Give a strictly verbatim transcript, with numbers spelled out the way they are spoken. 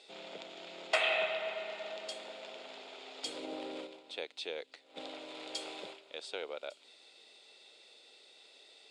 Check, check. Yeah, sorry about that.